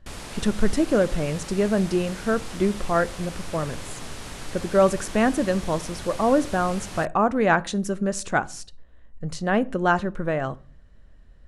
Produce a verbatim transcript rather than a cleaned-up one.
She took particular pains to give Undine her due part in the performance, but the girl's expansive impulses were always balanced by odd reactions of mistrust, and tonight the latter prevailed.